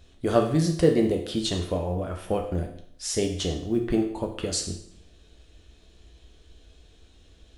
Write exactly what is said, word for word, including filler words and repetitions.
"You have visited in the kitchen for over a fortnight," said Jane, weeping copiously.